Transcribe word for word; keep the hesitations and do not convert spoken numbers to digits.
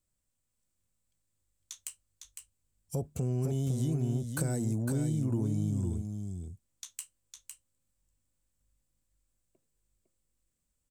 Ọkùnrin yìí ń ka ìwé ìròyìn.